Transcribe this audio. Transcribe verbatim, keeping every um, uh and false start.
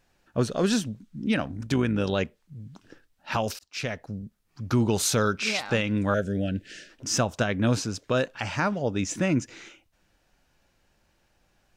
I was, I was just, you know, doing the like health check Google search yeah. thing where everyone self-diagnoses, but I have all these things.